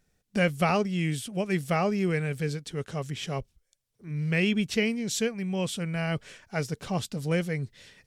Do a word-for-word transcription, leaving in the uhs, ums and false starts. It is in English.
their values, what they value in a visit to a coffee shop, may be changing, certainly more so now as the cost of living